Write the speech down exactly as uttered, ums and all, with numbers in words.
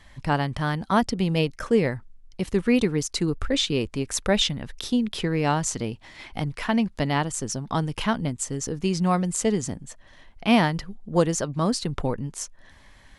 Karantan ought to be made clear if the reader is to appreciate the expression of keen curiosity and cunning fanaticism on the countenances of these Norman citizens, and, what is of most importance,